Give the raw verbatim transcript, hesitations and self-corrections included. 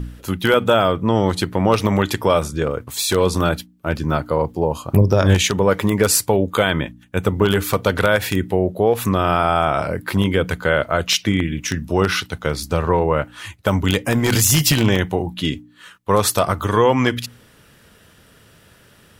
У тебя, да, ну, типа, можно мультикласс сделать. Все знать одинаково плохо. Ну да. У меня еще была книга с пауками. Это были фотографии пауков на... Книга такая а четыре или чуть больше, такая здоровая. Там были омерзительные пауки. Просто огромные птицы.